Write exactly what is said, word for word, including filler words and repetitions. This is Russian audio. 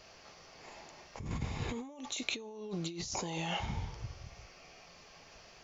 мультики уолт диснея